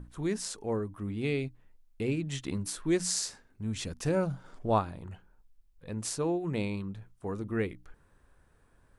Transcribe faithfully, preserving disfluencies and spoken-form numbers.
Swiss or Gruyere, aged in Swiss Neuchâtel wine, and so named for the grape.